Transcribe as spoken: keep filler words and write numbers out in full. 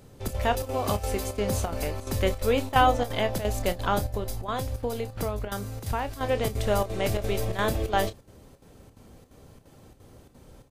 Capable of sixteen sockets, the three thousand F S can output one fully programmed five hundred twelve megabit NAND flash